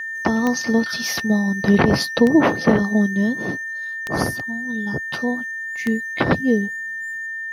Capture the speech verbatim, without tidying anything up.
douze lotissement de l'Estot, zéro neuf, cent La Tour-du-Crieu